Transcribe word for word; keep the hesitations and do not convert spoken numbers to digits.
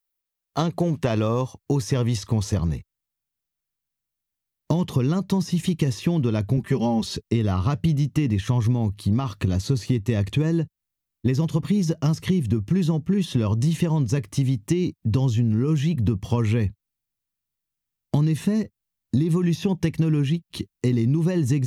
Incombent alors aux services concernés. Entre l'intensification de la concurrence et la rapidité des changements qui marquent la société actuelle, les entreprises inscrivent de plus en plus leurs différentes activités dans une logique de projet. En effet, l'évolution technologique et les nouvelles exigences